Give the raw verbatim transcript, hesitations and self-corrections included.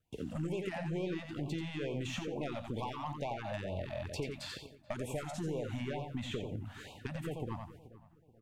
Og nu vil jeg gerne høre lidt om de uh, missioner eller programmer, der er tænkt. Og det første hedder H E R A-missionen. Hvad er det for et program?